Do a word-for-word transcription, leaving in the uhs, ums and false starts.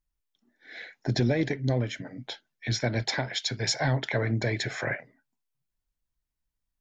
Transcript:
The delayed acknowledgement is then attached to this outgoing data frame.